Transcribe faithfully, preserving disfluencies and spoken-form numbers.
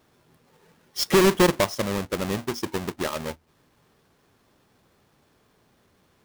Skeletor passa momentaneamente al secondo piano.